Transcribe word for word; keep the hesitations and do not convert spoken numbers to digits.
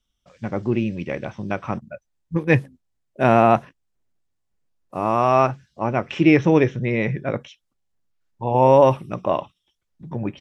なんかグリーンみたいな、そんな感じだ。ね、あーあー、あ、なんか綺麗そうですね。なんかき、ああ、なんか、僕も行き